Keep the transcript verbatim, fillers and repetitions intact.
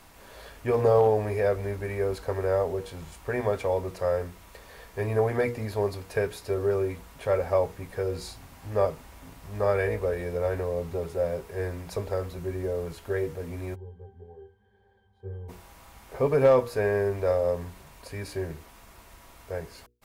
You'll know when we have new videos coming out, which is pretty much all the time. And you know, we make these ones with tips to really try to help, because not not anybody that I know of does that, and sometimes the video is great but you need a little bit more. So hope it helps, and um, see you soon. Thanks.